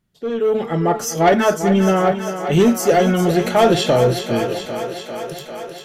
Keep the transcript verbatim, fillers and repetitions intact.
Ausbildung am Max-Reinhardt-Seminar erhielt sie eine musikalische Ausbildung.